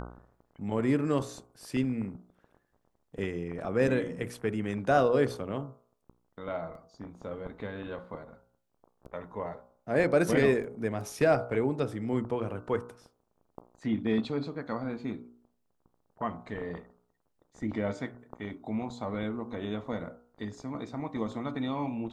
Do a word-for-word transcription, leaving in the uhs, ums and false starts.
morirnos sin eh, haber Sí, experimentado eso, ¿no? claro, sin saber qué hay allá afuera. Tal cual. A mí me parece que hay Bueno, demasiadas preguntas y muy pocas respuestas. sí, de hecho eso que acabas de decir, Juan, que sin quedarse, eh, cómo saber lo que hay allá afuera, esa, esa motivación la ha tenido